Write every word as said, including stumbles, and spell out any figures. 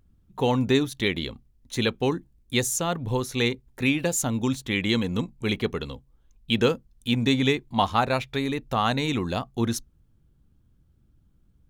കോൺദേവ് stadium, ചിലപ്പോൾ SR Bhosle ക്രീഡ Sankul stadium എന്നും വിളിക്കപ്പെടുന്നു, ഇത് ഇന്ത്യയിലെ മഹാരാഷ്ട്രയിലെ താനെയിലുള്ള ഒരു